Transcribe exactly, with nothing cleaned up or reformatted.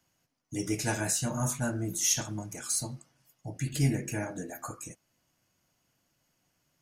Les déclarations enflammées du charmant garçon ont piqué le cœur de la coquette.